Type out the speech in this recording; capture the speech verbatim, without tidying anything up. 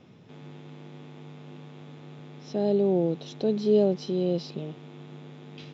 салют что делать если